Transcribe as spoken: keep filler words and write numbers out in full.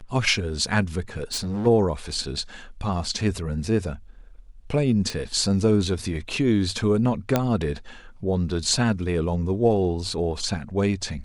Ushers, advocates, and law officers passed hither and thither. Plaintiffs and those of the accused who were not guarded wandered sadly along the walls or sat waiting.